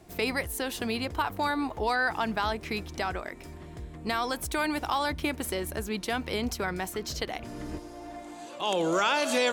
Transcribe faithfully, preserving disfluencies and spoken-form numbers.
favorite social media platform, or on valley creek dot org. Now let's join with all our campuses as we jump into our message today. All right,